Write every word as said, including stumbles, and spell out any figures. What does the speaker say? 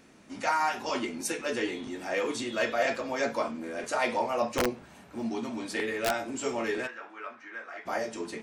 而家嗰個形式咧就仍然係好似禮拜一咁，我一個人誒齋講一粒鐘，咁啊悶都悶死你啦。咁所以我哋咧就會諗住咧禮拜一做直